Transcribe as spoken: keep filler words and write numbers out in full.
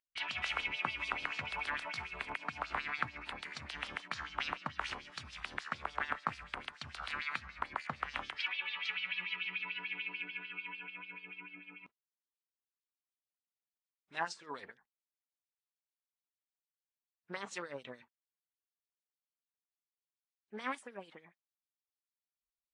Macerator. Macerator. Macerator.